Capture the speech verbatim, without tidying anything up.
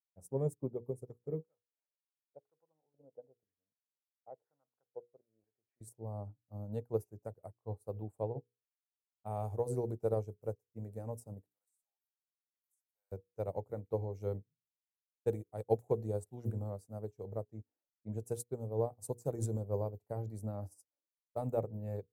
Na Slovensku do konca tohto roka? Tak to potom uvidíme tento týždeň. Ak sa napríklad potvrdí, že tie čísla neklesli tak, ako sa dúfalo, a hrozilo by teda, že pred tými Vianocami, teda okrem toho, že tedy aj obchody, aj služby majú asi najväčšie obraty, tým, že cestujeme veľa a socializujeme veľa, veď každý z nás štandardne